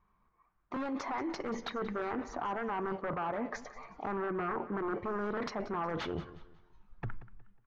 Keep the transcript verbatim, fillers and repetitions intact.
The intent is to advance autonomic robotics and remote manipulator technology.